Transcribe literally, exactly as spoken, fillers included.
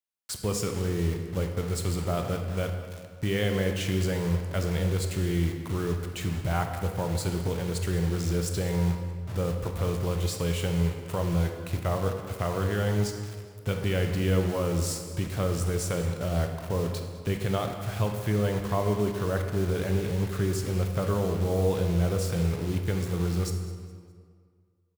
explicitly like that this was about that, that the A M A choosing as an industry group to back the pharmaceutical industry and resisting the proposed legislation from the Kefauver, Kefauver hearings, that the idea was because they said, uh, quote, they cannot help feeling probably correctly that any increase in the federal role in medicine weakens the resistance